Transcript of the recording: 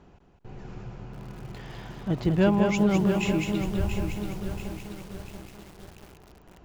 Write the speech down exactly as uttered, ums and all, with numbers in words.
А тебя можно научить.